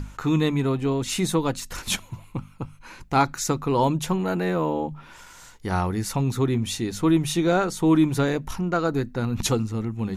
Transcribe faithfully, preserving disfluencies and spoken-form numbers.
그네 밀어줘. 시소같이 타죠. 다크서클 엄청나네요. 야, 우리 성소림 씨. 소림 씨가 소림사의 판다가 됐다는 전설을 보내주셨습니다.